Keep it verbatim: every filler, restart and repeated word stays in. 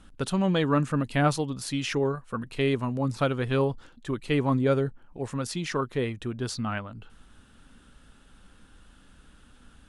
The tunnel may run from a castle to the seashore, from a cave on one side of a hill to a cave on the other, or from a seashore cave to a distant island.